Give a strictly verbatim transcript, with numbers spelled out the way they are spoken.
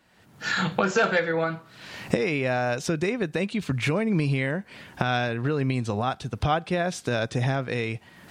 What's up, everyone? Hey, uh, so David, thank you for joining me here. Uh, it really means a lot to the podcast uh, to have a